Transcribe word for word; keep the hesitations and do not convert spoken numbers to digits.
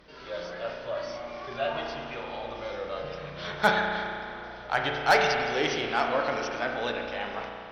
Yes, F plus. Because that makes you feel all the better about it. I get I get to be lazy and not work on this because I'm holding a camera.